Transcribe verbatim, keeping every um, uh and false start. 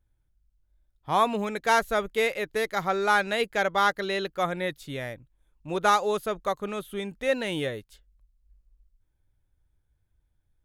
हम हुनकासभकेँ एतेक हल्ला नहि करबाक लेल कहने छियनि मुदा ओसभ कखनो सुनिते नहि अछि।